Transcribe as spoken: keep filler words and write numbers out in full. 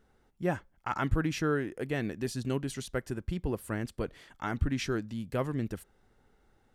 Yeah, I'm pretty sure, again, this is no disrespect to the people of France, but I'm pretty sure the government of